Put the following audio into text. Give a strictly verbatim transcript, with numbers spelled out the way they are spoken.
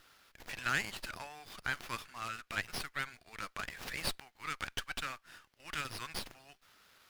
vielleicht auch einfach mal bei Instagram oder bei Facebook oder bei Twitter oder sonst wo